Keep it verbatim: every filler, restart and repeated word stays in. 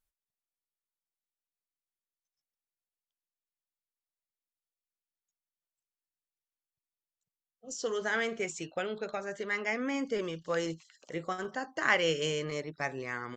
Assolutamente sì, qualunque cosa ti venga in mente mi puoi ricontattare e ne riparliamo.